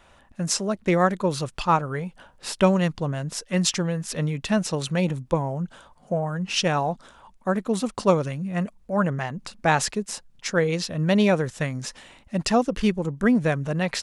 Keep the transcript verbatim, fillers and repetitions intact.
and select the articles of pottery, stone implements, instruments, and utensils made of bone, horn, shell, articles of clothing, and ornament, baskets, trays, and many other things, and tell the people to bring them the next